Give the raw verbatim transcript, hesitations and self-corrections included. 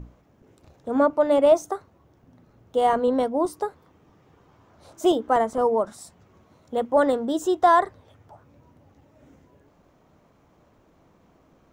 Yo me voy a poner esta, que a mí me gusta. Sí, para S E O Works. Le ponen visitar.